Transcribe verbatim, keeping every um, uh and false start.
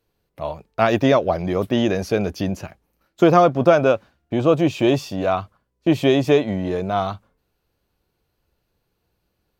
哦，那一定要挽留第一人称的精彩，所以他会不断的，比如说去学习啊，去学一些语言啊，